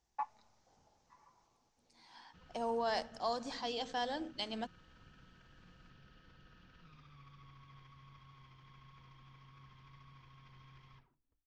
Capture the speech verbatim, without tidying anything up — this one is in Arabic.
هو اه دي حقيقة فعلا، يعني مثلا